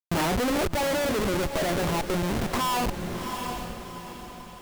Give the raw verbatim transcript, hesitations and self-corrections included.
Imagine it later because it's whatever happened in the past.